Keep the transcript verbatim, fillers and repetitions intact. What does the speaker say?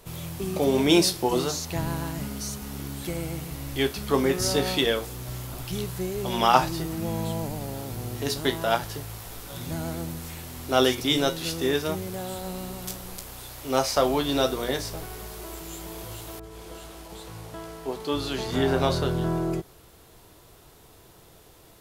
com minha esposa, eu te prometo ser fiel, amar-te, respeitar-te, na alegria e na tristeza, na saúde e na doença, por todos os dias da nossa vida.